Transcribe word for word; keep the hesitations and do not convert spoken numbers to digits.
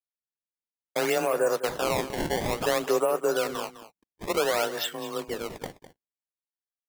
یه مادر پسرم جان دلار دادن خدا به ارزشمون رو گرفتن.